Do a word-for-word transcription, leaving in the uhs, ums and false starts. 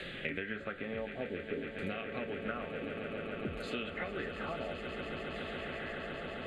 Like, they're just like any old public, but not public knowledge. So there's probably a tunnel